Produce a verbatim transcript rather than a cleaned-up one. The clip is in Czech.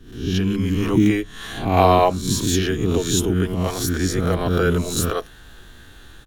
ženými výroky a myslím si, že i to vystoupení pana Strizika na té demonstraci